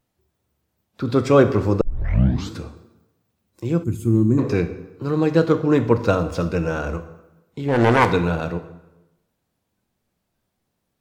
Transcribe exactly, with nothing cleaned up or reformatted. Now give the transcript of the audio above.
Tutto ciò è profondamente giusto. Io personalmente non ho mai dato alcuna importanza al denaro. Io non ho denaro.